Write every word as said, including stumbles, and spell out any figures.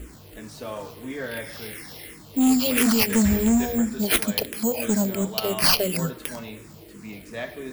And so we are actually Ние видели давно необходимо работает салют.